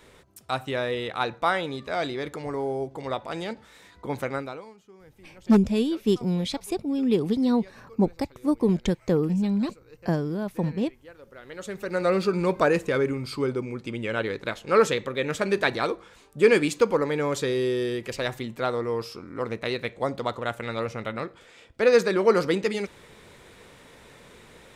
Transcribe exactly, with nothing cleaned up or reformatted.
hacia eh, Alpine y tal, y ver cómo lo, cómo lo apañan con Fernando Alonso. En fin, no sé. Nhìn thấy việc sắp xếp nguyên liệu với nhau một cách vô cùng trật tự ngăn nắp ở phòng bếp. Pero al menos en Fernando Alonso no parece haber un sueldo multimillonario detrás. No lo sé, porque no se han detallado. Yo no he visto, por lo menos, eh, que se haya filtrado los, los detalles de cuánto va a cobrar Fernando Alonso en Renault. Pero desde luego los veinte millones...